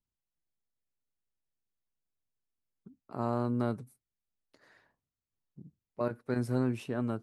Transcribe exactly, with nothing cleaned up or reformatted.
Anladım. Bak ben sana bir şey anlatayım.